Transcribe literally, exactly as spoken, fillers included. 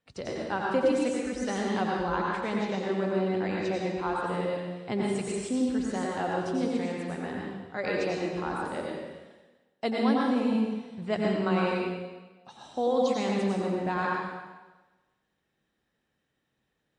Uh, fifty-six percent of Black transgender women are H I V positive, and sixteen percent of Latina trans women are H I V positive. And one thing that might hold trans women back